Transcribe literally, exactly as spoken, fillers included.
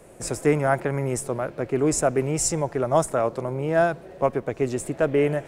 Sostegno anche al Ministro, ma perché lui sa benissimo che la nostra autonomia, proprio perché è gestita bene,